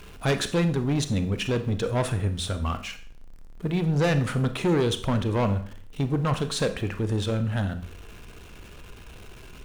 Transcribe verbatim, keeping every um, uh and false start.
I explained the reasoning which led me to offer him so much, but even then, from a curious point of honour, he would not accept it with his own hand.